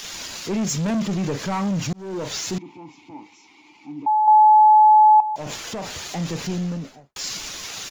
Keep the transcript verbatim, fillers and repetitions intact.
It is meant to be the crown jewel of Singapore sports and the of top entertainment acts.